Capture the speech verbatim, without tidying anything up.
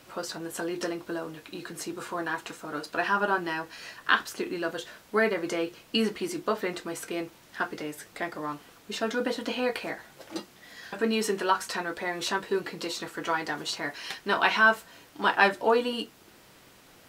post on this. I'll leave the link below and you can see before and after photos, but I have it on now. Absolutely love it. Wear it every day, easy peasy, buff it into my skin. Happy days, can't go wrong. We shall do a bit of the hair care. I've been using the L'Occitane Repairing Shampoo and Conditioner for dry and damaged hair. Now I have my I've oily